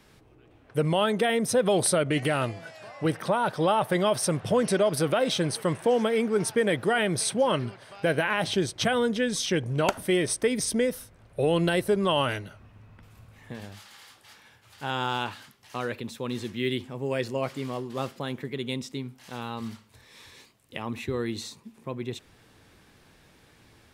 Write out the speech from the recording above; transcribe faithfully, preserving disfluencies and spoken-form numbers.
The mind games have also begun, with Clark laughing off some pointed observations from former England spinner Graham Swann that the Ashes challengers should not fear Steve Smith or Nathan Lyon. uh, I reckon Swanny's a beauty. I've always liked him. I love playing cricket against him. Um, yeah, I'm sure he's probably just...